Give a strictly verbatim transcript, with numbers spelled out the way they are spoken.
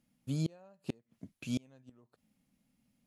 via che è piena di locali